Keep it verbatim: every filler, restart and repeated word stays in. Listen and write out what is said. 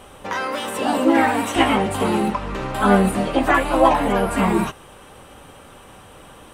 There's no ten out of ten. Honestly, in fact, a lot out of ten.